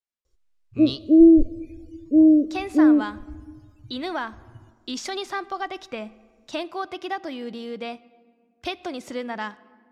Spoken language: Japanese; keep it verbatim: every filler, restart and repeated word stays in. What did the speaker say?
に、ケンさんは犬は一緒に散歩ができて健康的だという理由でペットにするなら